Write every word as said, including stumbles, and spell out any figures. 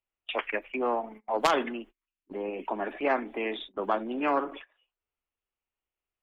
Asociación Ovalmi de Comerciantes do Val Miñor,